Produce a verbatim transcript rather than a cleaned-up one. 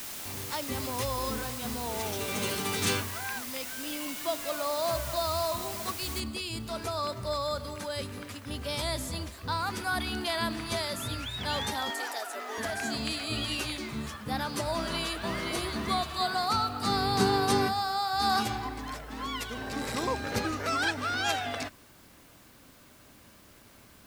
Ay, mi amor, ay, mi amor, you make me un poco loco, un poquitito loco. The way you keep me guessing, I'm nodding and I'm yesing. Now count it as a blessing that I'm only un poco loco.